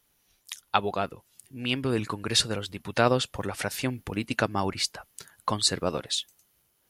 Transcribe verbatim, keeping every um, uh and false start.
Abogado, miembro del Congreso de los Diputados por la fracción política maurista, Conservadores.